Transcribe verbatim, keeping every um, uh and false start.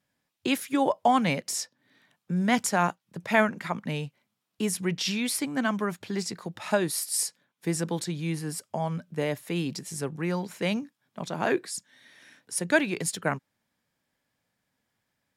If you're on it, Meta, the parent company, is reducing the number of political posts visible to users on their feed. This is a real thing, not a hoax. So go to your Instagram.